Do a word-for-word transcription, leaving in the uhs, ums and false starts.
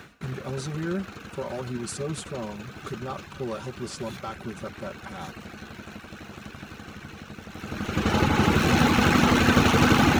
And Elzevir, for all he was so strong, could not pull a helpless lump backwards up that path.